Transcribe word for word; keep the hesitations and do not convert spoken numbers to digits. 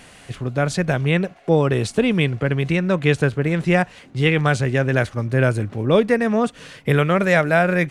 disfrutarse también por streaming, permitiendo que esta experiencia llegue más allá de las fronteras del pueblo. Hoy tenemos el honor de hablar